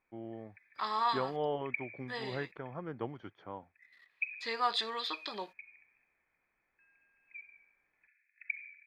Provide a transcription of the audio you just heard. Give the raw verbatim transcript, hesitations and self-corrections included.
아, 영어도 공부할 네. 겸 하면 너무 좋죠. 제가 주로 썼던 어